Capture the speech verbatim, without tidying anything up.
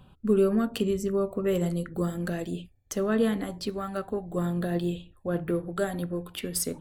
Buli omu akkirizibwa okubeera n'eggwanga lye. Tewali anaggyibwangako ggwanga lye wadde okugaanibwa okukyusa